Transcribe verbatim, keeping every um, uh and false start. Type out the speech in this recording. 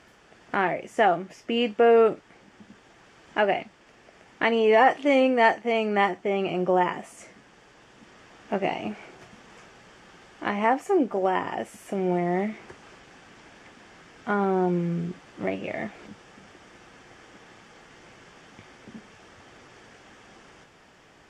Alright, so, speedboat. Okay. I need that thing, that thing, that thing, and glass. Okay. I have some glass somewhere. Um, right here.